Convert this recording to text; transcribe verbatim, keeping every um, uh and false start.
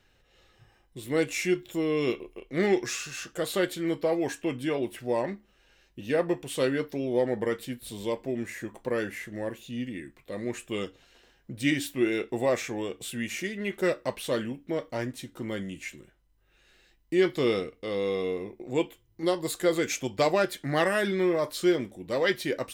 Значит, ну, касательно того, что делать вам, я бы посоветовал вам обратиться за помощью к правящему архиерею, потому что действия вашего священника абсолютно антиканоничны. Это, э, вот надо сказать, что давать моральную оценку, давайте